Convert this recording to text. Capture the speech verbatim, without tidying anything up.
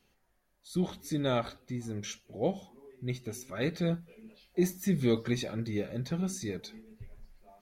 Sucht sie nach diesem Spruch nicht das Weite, ist sie wirklich an dir interessiert.